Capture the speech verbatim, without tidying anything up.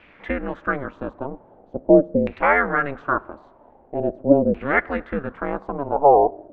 Longitudinal stringer system supports the entire running surface, and it's welded directly to the transom in the hull